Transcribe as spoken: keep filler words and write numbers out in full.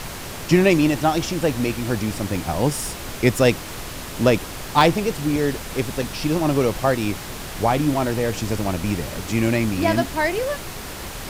Do you know what I mean? It's not like she's like making her do something else. It's like, like, I think it's weird if it's like she doesn't want to go to a party. Why do you want her there if she doesn't want to be there? Do you know what I mean? Yeah, the party was